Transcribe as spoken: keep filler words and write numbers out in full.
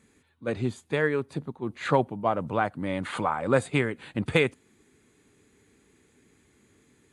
let his stereotypical trope about a black man fly. Let's hear it and pay attention.